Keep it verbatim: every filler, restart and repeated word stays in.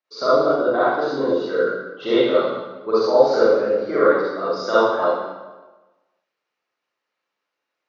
son of the Baptist minister Jacob, was also an adherent of self-help.